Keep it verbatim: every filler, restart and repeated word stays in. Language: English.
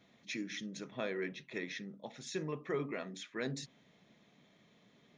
Institutions of higher education offer similar programs for entities